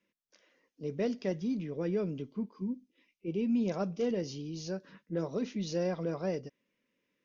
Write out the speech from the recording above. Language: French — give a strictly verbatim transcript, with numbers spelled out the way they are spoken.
Les Belkadi du royaume de Koukou et l'émir Abdel Aziz leur refusèrent leur aide.